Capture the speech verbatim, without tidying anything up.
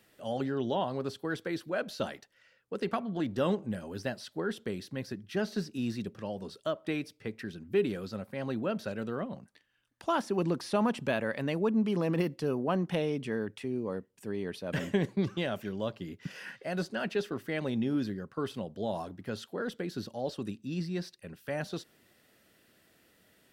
all year long with a Squarespace website. What they probably don't know is that Squarespace makes it just as easy to put all those updates, pictures, and videos on a family website of their own. Plus, it would look so much better, and they wouldn't be limited to one page or two or three or seven. Yeah, if you're lucky. And it's not just for family news or your personal blog, because Squarespace is also the easiest and fastest